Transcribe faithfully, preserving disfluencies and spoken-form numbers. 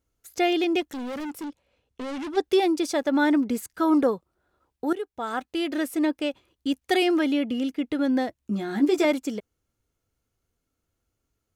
സ്റ്റൈലിൻറെ ക്ലിയറൻസിൽ എഴുപത്തിയഞ്ച് ശതമാനം ഡിസ്കൗണ്ടോ! ഒരു പാർട്ടി ഡ്രസ്സിനൊക്കെ ഇത്രയും വലിയ ഡീൽ കിട്ടുമെന്ന് ഞാൻ വിചാരിച്ചില്ല.